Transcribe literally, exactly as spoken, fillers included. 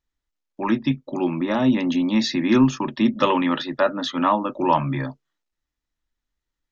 Polític colombià i enginyer civil sortit de la Universitat Nacional de Colòmbia.